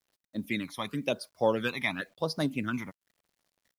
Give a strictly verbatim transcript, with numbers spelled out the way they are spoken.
in Phoenix. So I think that's part of it. Again, at plus nineteen hundred,